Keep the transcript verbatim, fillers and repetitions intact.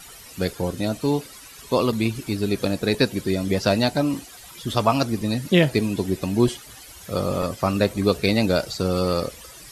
backcourtnya tuh kok lebih easily penetrated gitu, yang biasanya kan susah banget gitu nih yeah. tim untuk ditembus. uh, Van Dijk juga kayaknya nggak se